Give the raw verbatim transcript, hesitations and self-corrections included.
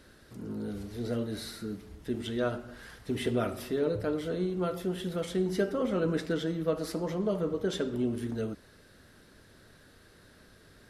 związany z tym, że ja tym się martwię, ale także i martwią się zwłaszcza inicjatorzy, ale myślę, że i władze samorządowe, bo też jakby nie udźwignęły